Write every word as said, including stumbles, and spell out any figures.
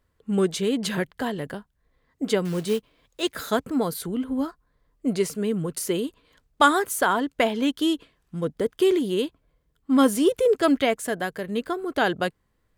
मुझे झटका लगा जब मुझे एक खत मौसूल हुआ जिसमें मुझसे पाँच साल पहले की मुद्दत के लिए मज़ीद इनकम टैक्स अदा करने का मुतालबा।